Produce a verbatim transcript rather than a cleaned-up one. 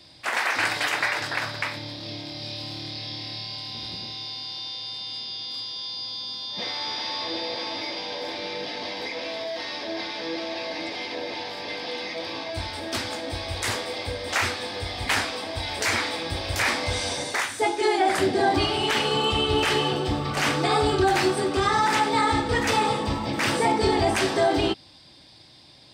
何も見つからなくて桜ストーリー